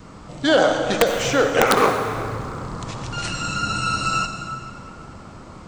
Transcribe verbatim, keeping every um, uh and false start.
Yeah, yeah, sure.